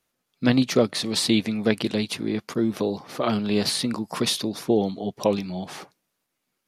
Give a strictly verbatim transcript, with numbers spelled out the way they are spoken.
Many drugs are receiving regulatory approval for only a single crystal form or polymorph.